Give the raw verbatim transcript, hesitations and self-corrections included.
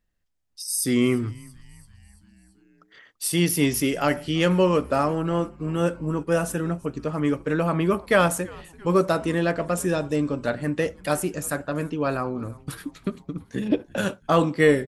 Sí, sí, sí, sí. Aquí en Bogotá uno, uno, uno puede hacer unos poquitos amigos, pero los amigos que hace, Bogotá tiene la capacidad de encontrar gente casi exactamente igual a uno. Aunque